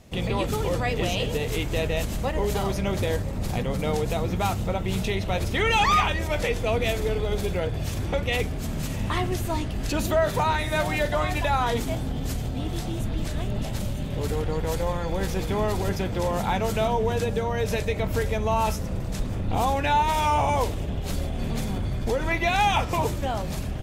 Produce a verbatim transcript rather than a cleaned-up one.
Are you going the right way? A dead end. What oh, there was a note there. I don't know what that was about, but I'm being chased by this dude. Oh my god, he's in my face. Okay, I'm gonna close the door. Okay. I was like... Just verifying that we are going to die. Maybe he's behind us. Door, door, door, door, door. Where's the door? Where's the door? I don't know where the door is. I think I'm freaking lost. Oh no! Where do we go? Oh no.